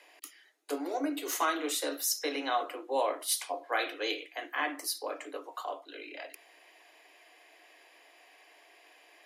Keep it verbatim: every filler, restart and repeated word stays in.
The moment you find yourself spelling out a word, stop right away and add this word to the vocabulary area.